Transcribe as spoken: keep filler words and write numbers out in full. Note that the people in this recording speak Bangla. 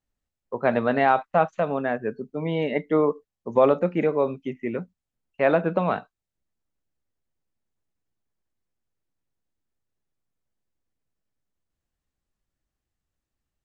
ওখানে মানে আবছা আবছা মনে আছে। তো তুমি একটু বলো তো কিরকম কি ছিল, খেয়াল আছে তোমার?